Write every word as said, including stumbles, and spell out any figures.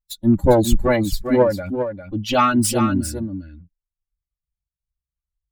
in Cold Springs, Florida, with John Zimmerman.